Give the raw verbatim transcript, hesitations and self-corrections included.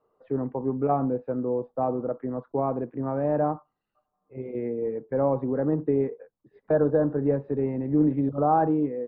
un po' più blanda, essendo stato tra prima squadra e primavera, e, però sicuramente spero sempre di essere negli undici titolari e